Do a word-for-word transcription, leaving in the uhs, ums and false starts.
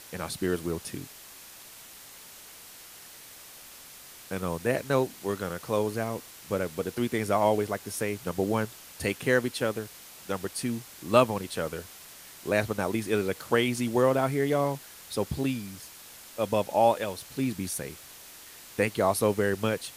and our spirits will too. And on that note, we're going to close out. But, uh, but the three things I always like to say, number one, take care of each other. Number two, love on each other. Last but not least, it is a crazy world out here, y'all. So please, above all else, please be safe. Thank y'all so very much.